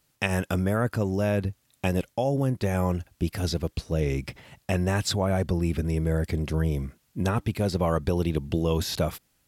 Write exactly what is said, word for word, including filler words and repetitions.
and America led, and it all went down because of a plague. And that's why I believe in the American dream, not because of our ability to blow stuff